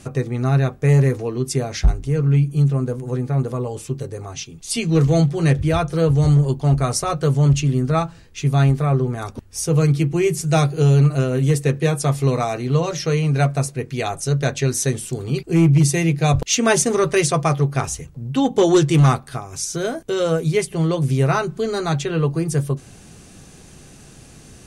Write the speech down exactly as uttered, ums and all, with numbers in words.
Terminarea pe revoluția șantierului intră undeva, vor intra undeva la o sută de mașini. Sigur, vom pune piatră, vom concasată, vom cilindra și va intra lumea acolo. Să vă închipuiți, dacă este piața Florarilor și o iei în dreapta spre piață, pe acel sens unic, îi biserica și mai sunt vreo trei sau patru case. După ultima casă este un loc viran până în acele locuințe făcute.